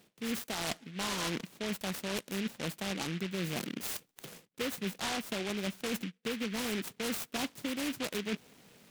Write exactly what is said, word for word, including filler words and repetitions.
three-star long, four-star short, and four-star long divisions. This was also one of the first big events where spectators were able